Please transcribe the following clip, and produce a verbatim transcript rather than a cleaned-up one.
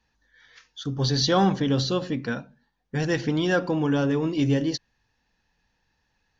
Su posición filosófica es definida como la de un idealismo.